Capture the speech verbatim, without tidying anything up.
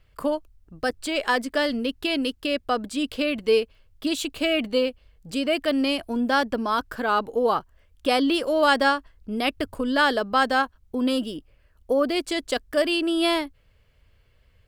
दिक्खो बच्चे अजकल निक्के निक्के पबजी खेढदे किश खेढदे जिदे कन्नै उं'दा दमाग खराब होआ कैह्‌ली होआ दा नेट खु'ल्ला लब्भा दा उ'नेंगी ओह्दे च चक्कर ई निं ऐ